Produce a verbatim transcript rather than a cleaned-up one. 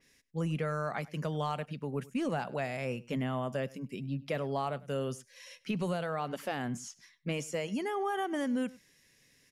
leader. I think a lot of people would feel that way, you know, although I think that you get a lot of those people that are on the fence may say, you know what, I'm in the mood